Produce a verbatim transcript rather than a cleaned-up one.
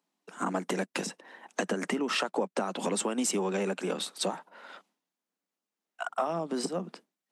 عملت لك كذا، قتلت له الشكوى بتاعته، خلاص هو نسي هو جاي لك ليه اصلا، صح؟ اه بالظبط.